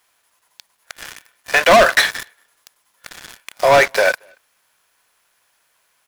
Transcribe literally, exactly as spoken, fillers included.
and dark. I like that.